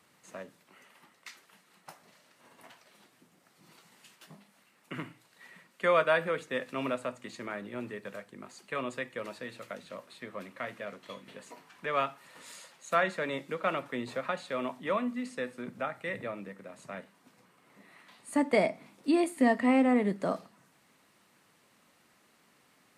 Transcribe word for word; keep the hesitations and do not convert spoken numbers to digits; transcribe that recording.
ใส่今日は代表して野村さつき姉妹に読んでいただきます。今日の説教の聖書箇所、週報に書いてある通りです。では、最初にルカの福音書はち章のよんじゅっ節だけ読んでください。さて、イエスが帰られると、